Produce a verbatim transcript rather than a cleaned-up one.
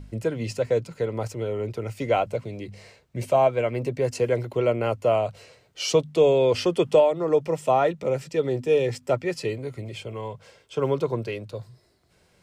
intervista, che ha detto che il Mastermind è veramente una figata, quindi mi fa veramente piacere. Anche quella nata sotto sottotono, low profile, però effettivamente sta piacendo e quindi sono, sono molto contento.